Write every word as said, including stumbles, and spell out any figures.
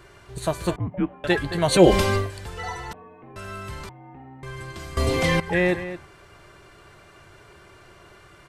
早速やっていきましょう。えー